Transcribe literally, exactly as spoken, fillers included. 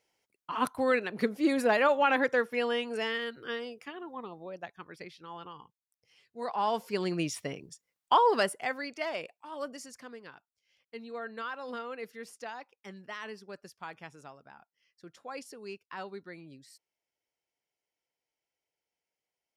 awkward and I'm confused and I don't want to hurt their feelings and I kind of want to avoid that conversation all in all. We're all feeling these things. All of us every day. All of this is coming up. And you are not alone if you're stuck. And that is what this podcast is all about. So twice a week, I will be bringing you